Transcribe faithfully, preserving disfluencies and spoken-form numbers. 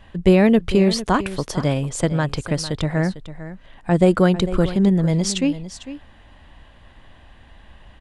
"The Baron appears thoughtful today," said Monte Cristo to her. "Are they going to put him in the ministry?"